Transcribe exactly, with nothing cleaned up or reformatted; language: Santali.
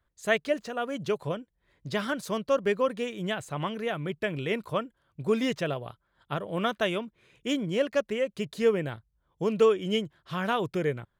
ᱥᱟᱭᱠᱮᱞ ᱪᱟᱞᱟᱣᱤᱡ ᱡᱚᱠᱷᱚᱱ ᱡᱟᱦᱟᱱ ᱥᱚᱱᱛᱚᱨ ᱵᱮᱜᱚᱨ ᱜᱮ ᱤᱧᱟᱹᱜ ᱥᱟᱢᱟᱝ ᱨᱮᱭᱟᱜ ᱢᱤᱫᱴᱟᱝ ᱞᱮᱱ ᱠᱷᱚᱱ ᱜᱩᱞᱤᱭ ᱪᱟᱞᱟᱣᱟ ᱟᱨ ᱚᱱᱟ ᱛᱟᱭᱚᱢ ᱤᱧ ᱧᱮᱞ ᱠᱟᱛᱮᱭ ᱠᱤᱠᱤᱭᱟᱹᱣ ᱮᱱᱟ ᱩᱱᱫᱚ ᱤᱧᱤᱧ ᱦᱟᱦᱟᱲᱟ ᱩᱛᱟᱹᱨ ᱮᱱᱟ ᱾